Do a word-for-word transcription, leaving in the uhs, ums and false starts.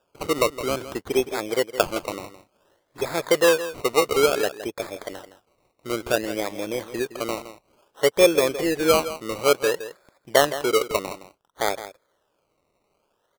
ᱥᱮ ᱞᱟᱹᱠᱛᱤᱭᱟᱱ ᱠᱤᱪᱨᱤᱡ ᱟᱸᱜᱨᱚᱵ ᱛᱟᱦᱮᱸ ᱠᱟᱱᱟ ᱡᱟᱦᱟᱸ ᱠᱚᱫᱚ ᱥᱚᱵᱚᱫ ᱨᱮᱭᱟᱜ ᱞᱟᱹᱠᱛᱤ ᱛᱟᱦᱮᱸ ᱠᱟᱱᱟ ᱢᱮᱱᱠᱷᱟᱱ ᱤᱧᱟᱹᱜ ᱢᱚᱱᱮ ᱦᱩᱭᱩᱜ ᱠᱟᱱᱟ ᱦᱳᱴᱮᱞ ᱞᱚᱱᱰᱨᱤ ᱨᱮᱭᱟᱜ ᱱᱚᱦᱚᱨ ᱨᱮ ᱵᱟᱝ ᱥᱩᱨᱚᱜ ᱠᱟᱱᱟ ᱟᱨ